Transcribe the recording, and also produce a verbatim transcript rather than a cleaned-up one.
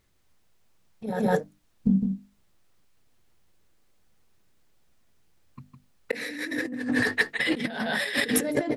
いや、いや、いや、全然